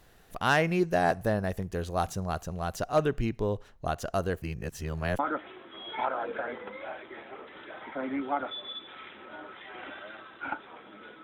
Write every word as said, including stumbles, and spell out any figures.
If I need that, then I think there's lots and lots and lots of other people, lots of other things that seal my water. Water, I take. Baby, water.